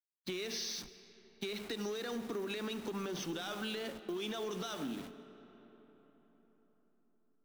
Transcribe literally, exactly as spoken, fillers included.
que es que este no era un problema inconmensurable o inabordable,